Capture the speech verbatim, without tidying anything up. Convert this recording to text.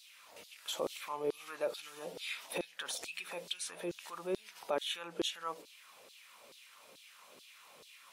সহজ ফর্মে এভাবে দেখানো যায়। ফ্যাক্টরস, কি কি ফ্যাক্টরস এফেক্ট করবে? Partial pressure of